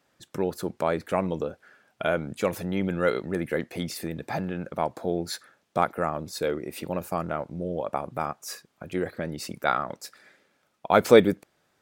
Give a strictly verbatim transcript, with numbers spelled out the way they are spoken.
was brought up by his grandmother. Um, Jonathan Newman wrote a really great piece for The Independent about Paul's background. So if you want to find out more about that, I do recommend you seek that out. I played with